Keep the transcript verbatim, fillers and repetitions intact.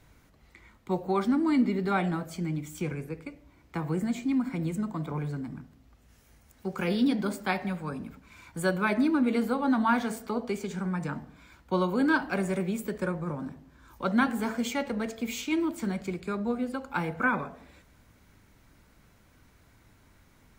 По кожному індивідуально оцінені всі ризики та визначені механізми контролю за ними. В Україні достатньо воїнів. За два дні мобілізовано майже сто тисяч громадян. Половина – резервісти тероборони. Однак захищати батьківщину – це не тільки обов'язок, а й право.